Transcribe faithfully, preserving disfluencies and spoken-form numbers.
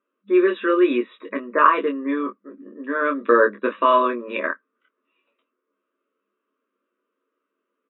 He was released and died in New Nuremberg the following year.